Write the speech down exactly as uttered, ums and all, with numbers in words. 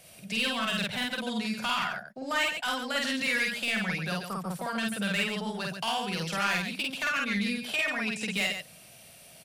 deal on a dependable new car. Like a legendary Camry built for performance and available with all-wheel drive, you can count on your new Camry to get